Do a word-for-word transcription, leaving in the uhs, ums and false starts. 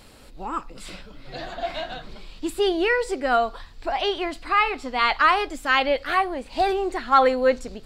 want. You see, years ago, eight years prior to that, I had decided I was heading to Hollywood to be